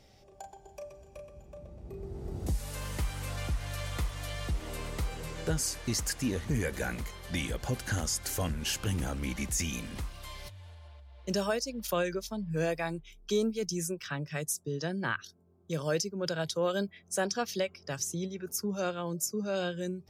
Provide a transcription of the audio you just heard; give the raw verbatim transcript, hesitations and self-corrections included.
Das ist der Hörgang, der Podcast von Springer Medizin. In der heutigen Folge von Hörgang gehen wir diesen Krankheitsbildern nach. Ihre heutige Moderatorin Sandra Fleck darf Sie, liebe Zuhörer und Zuhörerinnen,